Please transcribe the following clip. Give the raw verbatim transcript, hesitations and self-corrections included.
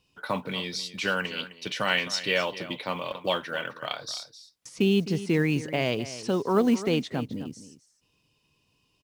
company's journey to try and scale to become a larger enterprise? Seed to Series A, so early stage companies.